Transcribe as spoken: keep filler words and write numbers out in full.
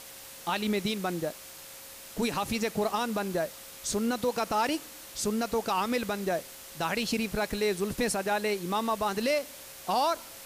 आलिम दीन बन जाए, कोई हाफिज़ कुरान बन जाए, सुन्नतों का तारिक, सुन्नतों का आमिल बन जाए, दाढ़ी शरीफ रख ले, जुल्फ़ें सजा ले, इमामा बांध ले और